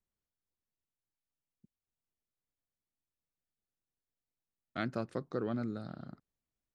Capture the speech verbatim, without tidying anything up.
يعني انت هتفكر وانا اللي